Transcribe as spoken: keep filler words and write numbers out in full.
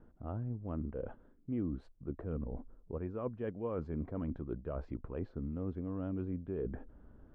I wonder, mused the Colonel, what his object was in coming to the Darcy place and nosing around as he did.